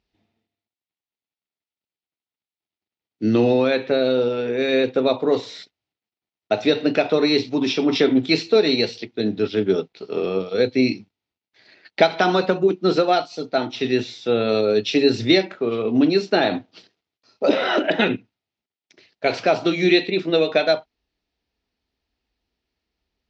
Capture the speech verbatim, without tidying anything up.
Ну, это это вопрос, ответ на который есть в будущем учебнике истории, если кто-нибудь доживет. Э, это и как там это будет называться там через, э, через век, э, мы не знаем. Как сказано у Юрия Трифонова, когда